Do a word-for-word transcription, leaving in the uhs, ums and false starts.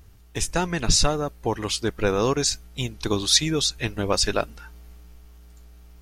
Está amenazada por los depredadores introducidos en Nueva Zelanda.